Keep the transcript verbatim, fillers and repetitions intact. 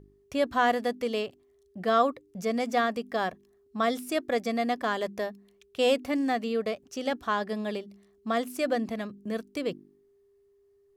മധ്യഭാരതത്തിലെ Gaud ജനജാതിക്കാർ മത്സ്യപ്രജനനകാലത്ത് Kethan നദിയുടെ ചില ഭാഗങ്ങളിൽ മത്സ്യബന്ധനം നിർത്തിവയ്ക്കുന്നു.